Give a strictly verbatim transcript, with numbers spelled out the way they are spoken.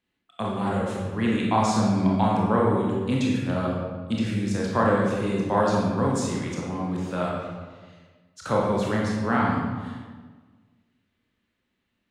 a lot of really awesome on the road interv uh, interviews as part of his Bars on the Road series, along with, uh, his co-host Ramsey Brown.